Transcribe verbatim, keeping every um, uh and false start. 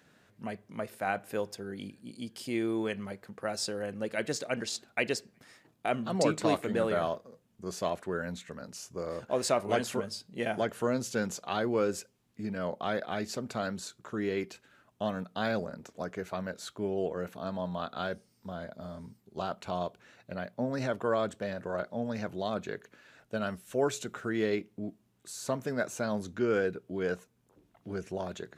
my my FabFilter E- EQ and my compressor, and like I just understand. I just I'm, I'm more deeply familiar about the software instruments. The oh, the software like instruments. For, yeah. Like for instance, I was you know I I sometimes create on an island, like if I'm at school or if I'm on my I, my um, laptop and I only have GarageBand or I only have Logic, then I'm forced to create something that sounds good with with Logic.